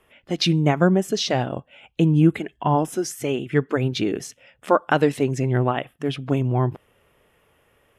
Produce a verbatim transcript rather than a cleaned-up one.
that you never miss a show, and you can also save your brain juice for other things in your life. There's way more.